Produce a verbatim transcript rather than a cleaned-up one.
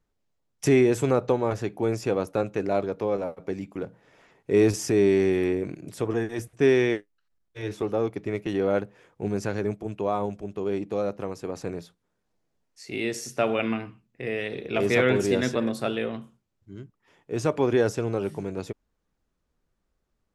Sí, es una toma secuencia bastante larga toda la película. Es eh, sobre este eh, soldado que tiene que llevar un mensaje de un punto A a un punto B y toda la trama se basa en eso. Sí, esa está buena. Eh, la fui a Esa ver al podría cine cuando ser. salió. Ujú. Esa podría ser una recomendación